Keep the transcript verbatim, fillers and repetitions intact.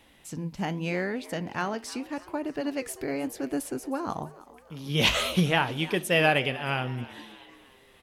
in ten years. And Alex, you've had quite a bit of experience with this as well. Yeah, yeah, you could say that again. Um,